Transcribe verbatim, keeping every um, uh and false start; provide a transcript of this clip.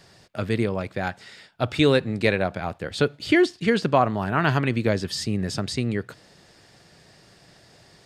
a video like that, appeal it and get it up out there. So here's here's the bottom line. I don't know how many of you guys have seen this. I'm seeing your